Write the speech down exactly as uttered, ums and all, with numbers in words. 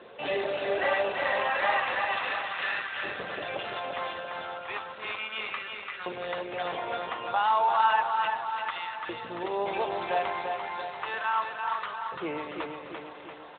My wife is